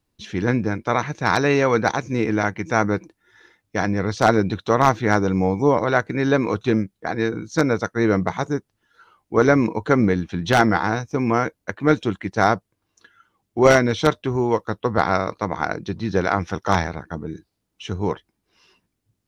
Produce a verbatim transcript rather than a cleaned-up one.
في لندن طرحتها علي ودعتني إلى كتابة يعني رسالة دكتوراه في هذا الموضوع، ولكني لم أتم، يعني سنة تقريبا بحثت ولم أكمل في الجامعة، ثم أكملت الكتاب ونشرته وقد طبع طبعة جديدة الآن في القاهرة قبل شهور.